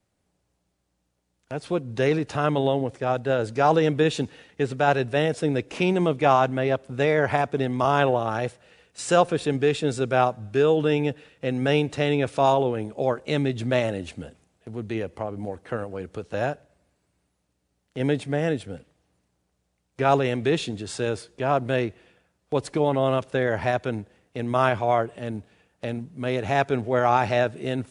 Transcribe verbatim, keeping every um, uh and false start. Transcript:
That's what daily time alone with God does. Godly ambition is about advancing the kingdom of God. May up there happen in my life. Selfish ambition is about building and maintaining a following, or image management. It would be a probably more current way to put that. Image management. Godly ambition just says, God, may what's going on up there happen in my heart, and, and may it happen where I have in,